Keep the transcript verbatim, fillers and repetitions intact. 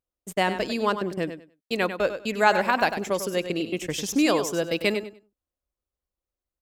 them, but you want them to, you know, but you'd rather have that control so they can eat nutritious meals, so that they can